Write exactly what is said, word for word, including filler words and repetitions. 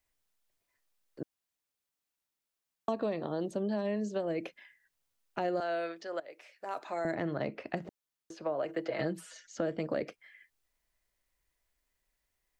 A lot going on sometimes, but like I loved like that part and like I think most of all like the dance. So I think like